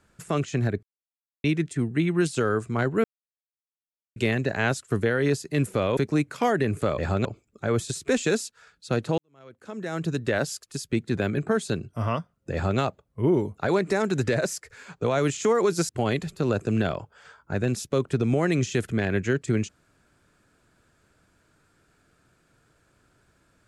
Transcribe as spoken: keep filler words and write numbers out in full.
function had needed to re-reserve my room. I began to ask for various info, specifically card info. I hung up. I was suspicious, so I told them I would come down to the desk to speak to them in person. Uh-huh. They hung up. Ooh. I went down to the desk, though I was sure it was a point to let them know. I then spoke to the morning shift manager to ensure